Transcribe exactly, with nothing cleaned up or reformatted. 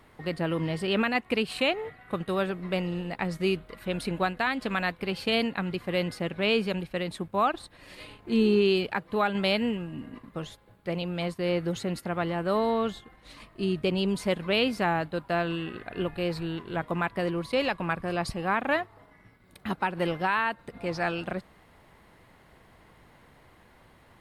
Aquests alumnes. I hem anat creixent, com tu ben has dit, fem cinquanta anys, hem anat creixent amb diferents serveis i amb diferents suports i actualment doncs, tenim més de dos-cents treballadors i tenim serveis a tot el, el que és la comarca de l'Urgell, la comarca de la Segarra, a part del Gat, que és el